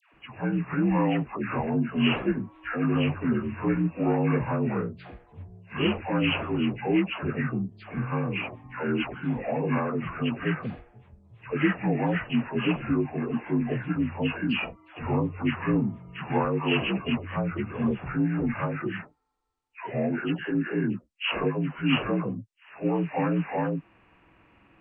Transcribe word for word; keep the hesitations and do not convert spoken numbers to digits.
twenty-three miles per gallon from the city, ten minutes thirty-four on the highway. This five speed transmission has type two automatic transmission. Additional options for this vehicle include the heated front seat, drive-through trim, driver assistance package, and a premium package. Call eight eight eight, seven two seven, four five five